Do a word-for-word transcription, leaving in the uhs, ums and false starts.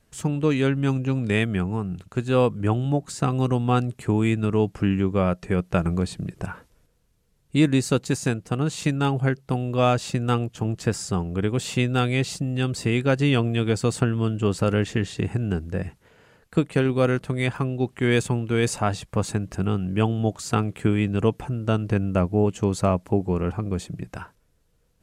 성도 열 명 중 네 명은 그저 명목상으로만 교인으로 분류가 되었다는 것입니다. 이 리서치 센터는 신앙활동과 신앙 정체성 그리고 신앙의 신념 세 가지 영역에서 설문조사를 실시했는데 그 결과를 통해 한국교회 성도의 사십 퍼센트는 명목상 교인으로 판단된다고 조사 보고를 한 것입니다.